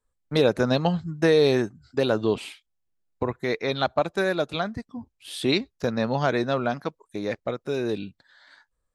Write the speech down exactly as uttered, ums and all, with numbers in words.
Mira, tenemos de, de las dos, porque en la parte del Atlántico, sí, tenemos arena blanca porque ya es parte del,